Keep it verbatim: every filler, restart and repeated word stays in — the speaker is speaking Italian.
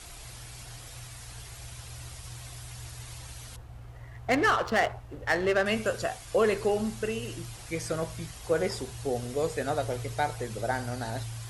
Eh no, cioè, allevamento, cioè, o le compri che sono piccole, suppongo, se no da qualche parte dovranno nascere.